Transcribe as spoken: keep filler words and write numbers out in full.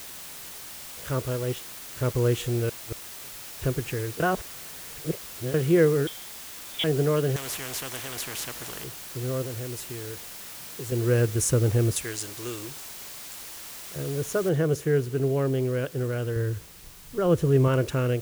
compilation compilation of temperatures. Now, here we're finding the northern hemisphere and the southern hemisphere separately. The northern hemisphere is in red, the southern hemisphere is in blue. And the southern hemisphere has been warming in a rather relatively monotonic